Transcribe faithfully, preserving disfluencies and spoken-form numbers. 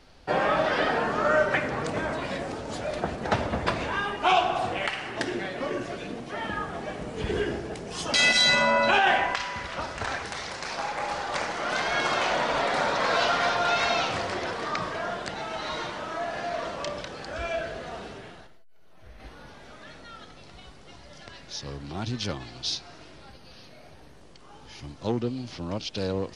So Marty Jones from Oldham, from Rochdale,